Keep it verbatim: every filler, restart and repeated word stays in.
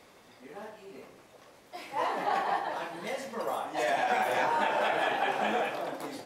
You're not eating. I'm mesmerized. Yeah.